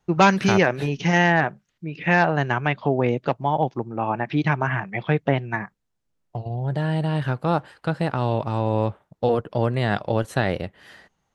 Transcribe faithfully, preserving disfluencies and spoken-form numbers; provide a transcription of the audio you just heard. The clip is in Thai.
คือบ้านพี่อ่ะครับมีแค่มีแค่อะไรนะไมโครเวฟกับหม้ออบลมร้อนนะพี่ทำอาหารไม่ค่อยเป็นน่ะอ๋อได้ได้ครับก็ก็แค่เอาเอาโอ๊ตโอ๊ตเนี่ยโอ๊ตใส่